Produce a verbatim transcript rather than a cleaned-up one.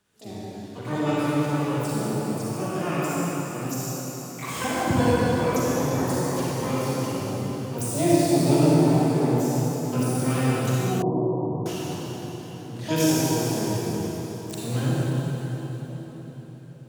Christus.